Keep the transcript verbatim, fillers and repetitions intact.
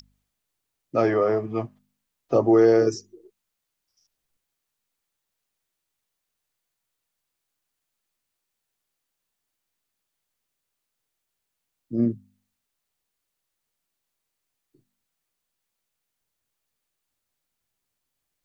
ايوه ايوه بالظبط. طب و مم.